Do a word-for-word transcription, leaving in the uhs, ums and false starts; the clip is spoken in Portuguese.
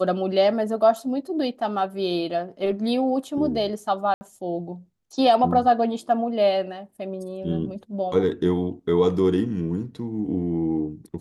da mulher, mas eu gosto muito do Itamar Vieira. Eu li o último Sim, dele, Salvar Fogo, que é uma sim, protagonista mulher, né? Feminina, sim. muito bom. Olha, eu, eu adorei muito o, o